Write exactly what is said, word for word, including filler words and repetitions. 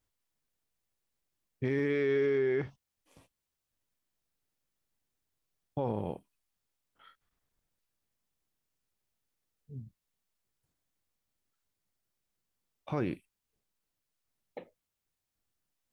へえ、はあ。うん。はい。